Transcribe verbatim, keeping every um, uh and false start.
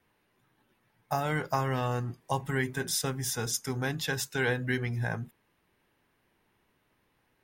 Aer Arann operated services to Manchester and Birmingham.